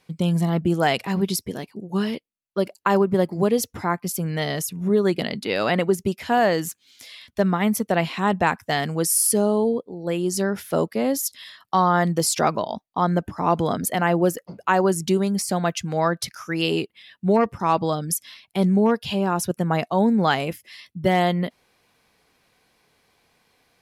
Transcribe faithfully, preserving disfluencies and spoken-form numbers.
things. And I'd be like, I would just be like, what? Like, I would be like, what is practicing this really going to do? And it was because the mindset that I had back then was so laser focused on the struggle, on the problems. And I was, I was doing so much more to create more problems and more chaos within my own life than